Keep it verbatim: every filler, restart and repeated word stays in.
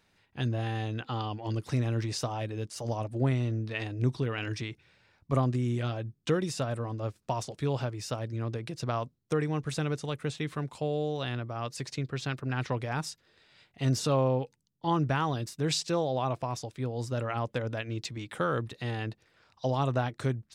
And then um, on the clean energy side, it's a lot of wind and nuclear energy. But on the uh, dirty side, or on the fossil fuel heavy side, you know, that gets about thirty-one percent of its electricity from coal and about sixteen percent from natural gas. And so on balance, there's still a lot of fossil fuels that are out there that need to be curbed. And a lot of that could